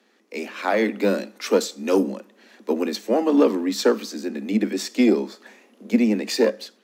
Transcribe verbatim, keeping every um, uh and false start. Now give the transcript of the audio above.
A hired gun trusts no one, but when his former lover resurfaces in the need of his skills, Gideon accepts.